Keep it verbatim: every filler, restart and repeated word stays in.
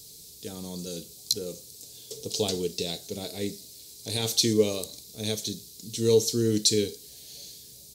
down on the the, the plywood deck. But I, I I have to uh, I have to drill through to